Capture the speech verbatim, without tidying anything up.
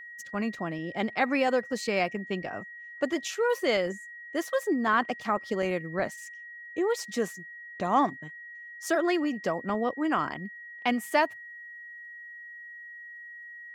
twenty twenty and every other cliche I can think of. But the truth is, this was not a calculated risk. It was just dumb. Certainly, we don't know what went on. And Seth